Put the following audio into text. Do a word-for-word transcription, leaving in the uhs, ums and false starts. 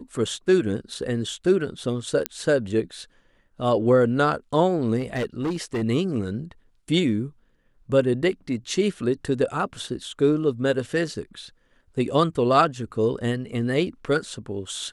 for students, and students on such subjects uh, were not only, at least in England, few, but addicted chiefly to the opposite school of metaphysics, the ontological and innate principles